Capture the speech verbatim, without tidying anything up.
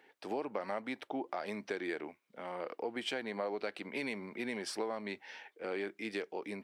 tvorba nábytku a interiéru. Obyčajným alebo takým iným, inými slovami ide o